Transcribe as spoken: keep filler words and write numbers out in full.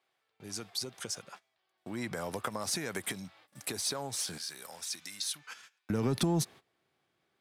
les épisodes précédents. Oui, bien, on va commencer avec une question. C'est, c'est, on, c'est des sous. Le retour